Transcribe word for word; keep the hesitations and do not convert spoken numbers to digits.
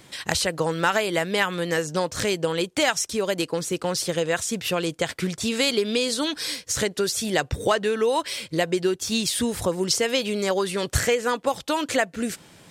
À chaque grande marée, la mer menace d'entrer dans les terres, ce qui aurait des conséquences irréversibles sur les terres cultivées. Les maisons seraient aussi la proie de l'eau. La baie d'Authie souffre, vous le savez, d'une érosion très importante, la plus